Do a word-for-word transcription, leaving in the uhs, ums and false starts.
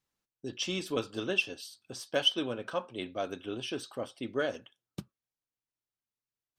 The cheese was delicious, especially when accompanied by the delicious crusty bread.